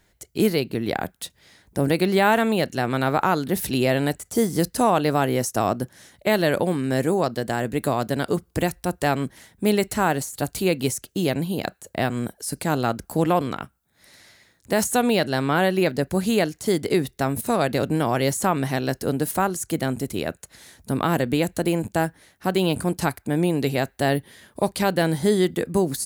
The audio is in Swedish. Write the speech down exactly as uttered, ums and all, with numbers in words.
irreguljärt. De reguljära medlemmarna var aldrig fler än ett tiotal i varje stad eller område där brigaderna upprättat en militärstrategisk enhet, en så kallad kolonna. Dessa medlemmar levde på heltid utanför det ordinarie samhället under falsk identitet. De arbetade inte, hade ingen kontakt med myndigheter och hade en hyrd bostad